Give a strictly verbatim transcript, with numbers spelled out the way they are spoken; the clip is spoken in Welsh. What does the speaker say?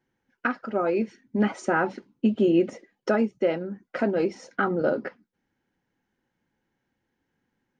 Ac roedd, nesaf, i gyd, doedd dim cynnwys amlwg.